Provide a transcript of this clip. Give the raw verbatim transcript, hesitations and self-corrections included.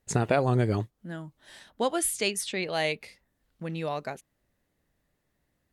It's not that long ago. No. What was State Street like when you all got